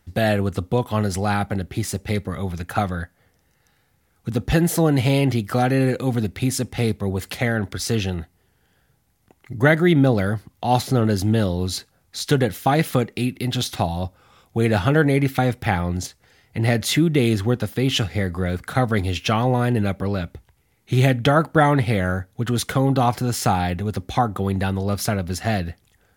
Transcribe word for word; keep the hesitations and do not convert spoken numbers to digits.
bed with the book on his lap and a piece of paper over the cover. With a pencil in hand, he glided it over the piece of paper with care and precision. Gregory Miller, also known as Mills, stood at five foot eight inches tall, weighed one hundred eighty-five pounds, and had two days' worth of facial hair growth covering his jawline and upper lip. He had dark brown hair, which was combed off to the side, with a part going down the left side of his head.